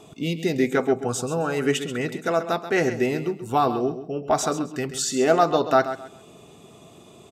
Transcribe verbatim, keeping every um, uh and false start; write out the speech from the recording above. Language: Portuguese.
e entender que a poupança não é investimento e que ela está perdendo valor com o passar do tempo se ela adotar